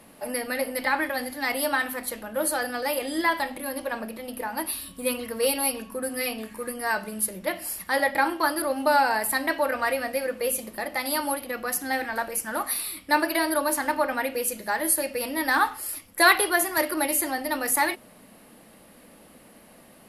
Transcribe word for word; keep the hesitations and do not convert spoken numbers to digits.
இந்த இந்த டேப்லெட் வந்துட்டு நிறைய மேனுஃபேக்சர் பண்ணுறோம். ஸோ அதனால தான் எல்லா கண்ட்ரியும் வந்து இப்போ நம்ம கிட்ட நிற்கிறாங்க, இது எங்களுக்கு வேணும், எங்களுக்கு கொடுங்க, எங்களுக்கு கொடுங்க அப்படின்னு சொல்லிட்டு. அதில் ட்ரம்ப் வந்து ரொம்ப சண்டை போடுற மாதிரி வந்து இவர் பேசிட்டு இருக்காரு. தனியாக மோடி கிட்ட பர்சனலாக இவர் நல்லா பேசினாலும் நம்ம கிட்ட வந்து ரொம்ப சண்டை போடுற மாதிரி பேசிட்டு இருக்காரு. ஸோ இப்போ என்னன்னா தேர்ட்டி பர்சன்ட் வரைக்கும் மெடிசன் வந்து நம்ம செவன்